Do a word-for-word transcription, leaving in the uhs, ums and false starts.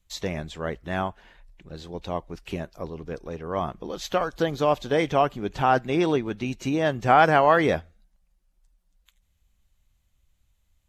stands right now, as we'll talk with Kent a little bit later on. But let's start things off today talking with Todd Neely with D T N. Todd, how are you?